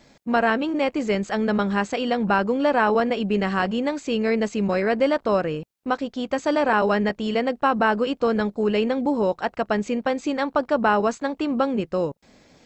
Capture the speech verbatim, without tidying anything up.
Maraming netizens ang namangha sa ilang bagong larawan na ibinahagi ng singer na si Moira De La Torre. Makikita sa larawan na tila nagpabago ito ng kulay ng buhok at kapansin-pansin ang pagkabawas ng timbang nito.